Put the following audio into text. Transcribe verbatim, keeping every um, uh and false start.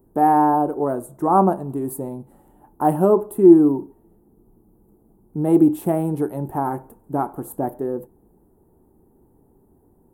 bad or as drama-inducing, I hope to maybe change or impact that perspective